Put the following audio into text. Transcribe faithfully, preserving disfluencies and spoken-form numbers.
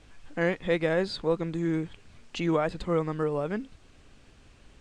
Alright, hey guys, welcome to G U I tutorial number eleven.